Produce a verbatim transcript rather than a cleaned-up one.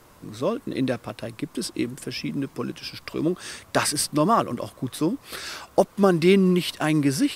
sollten. In der Partei gibt es eben verschiedene politische Strömungen. Das ist normal und auch gut so. Ob man denen nicht ein Gesicht